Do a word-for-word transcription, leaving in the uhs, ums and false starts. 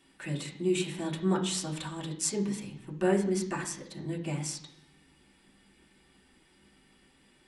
Crete knew she felt much soft-hearted sympathy for both Miss Bassett and her guest.